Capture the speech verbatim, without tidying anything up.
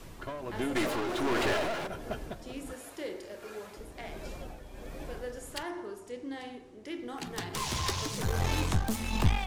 Call of Duty for a tour cat. Jesus stood at the water's edge, but the disciples did, know, did not know what it was.